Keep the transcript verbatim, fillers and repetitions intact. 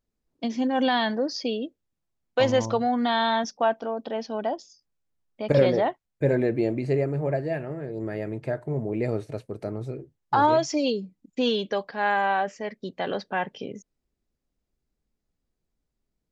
Es en Orlando, sí. Pues es Oh, como unas cuatro o tres horas de aquí pero, a el- allá. pero el Airbnb sería mejor allá, ¿no? En Miami queda como muy lejos transportarnos, eh, no Ah, sé. sí, sí, toca cerquita los parques.